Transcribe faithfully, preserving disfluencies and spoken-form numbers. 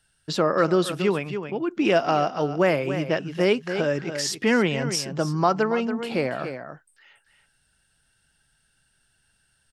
or, or those, or those viewing, viewing, what would be a, a, a way, way that they, they could experience, experience the mothering, mothering care, care